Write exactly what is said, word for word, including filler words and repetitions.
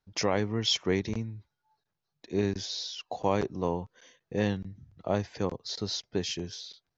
driver's rating is quite low and I felt suspicious.